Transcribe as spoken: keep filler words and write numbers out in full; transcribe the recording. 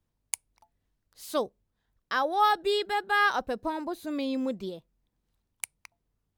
So, awɔ bi bɛba ɔpɛpɔn bosome yi mu deɛ?